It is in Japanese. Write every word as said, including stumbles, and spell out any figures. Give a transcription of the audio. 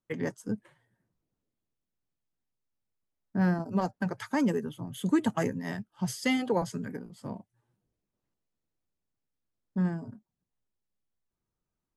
るやつ。うん。まあ、なんか高いんだけどさ、すごい高いよね。はっせんえんとかするんだけどさ。うん。